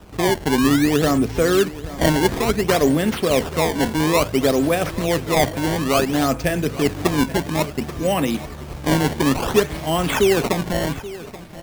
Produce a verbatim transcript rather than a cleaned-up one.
for the new year here on the third. And it looks like we got a wind swell starting to brew up. We got a west-northwest wind right now, ten to fifteen, picking up to twenty, and it's going to shift onshore sometime